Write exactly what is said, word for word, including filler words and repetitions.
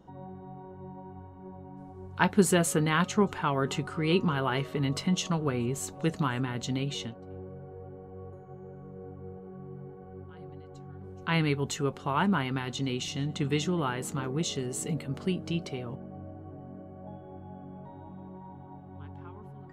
I possess a natural power to create my life in intentional ways with my imagination. I am able to apply my imagination to visualize my wishes in complete detail.